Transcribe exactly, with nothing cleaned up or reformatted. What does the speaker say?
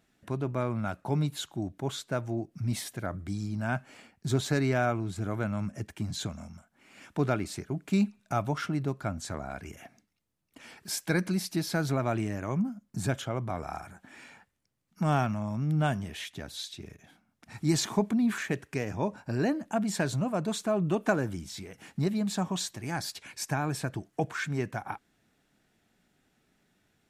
podobal na komickú postavu mistra Beana zo seriálu s Rowanom Atkinsonom. Podali si ruky a vošli do kancelárie. Stretli ste sa s lavalierom? Začal Balár. Áno, na nešťastie. Je schopný všetkého, len aby sa znova dostal do televízie. Neviem sa ho striasť, stále sa tu obšmieta a